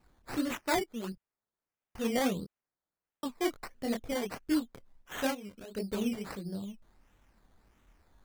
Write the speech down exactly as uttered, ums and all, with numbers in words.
He was frightened. He lay. A hook on a pair of feet sounded like a daisy signal.